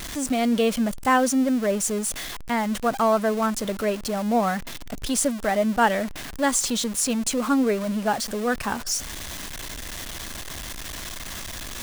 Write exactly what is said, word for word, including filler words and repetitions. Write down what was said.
His man gave him a thousand embraces, and, what Oliver wanted a great deal more, a piece of bread and butter, lest he should seem too hungry when he got to the workhouse.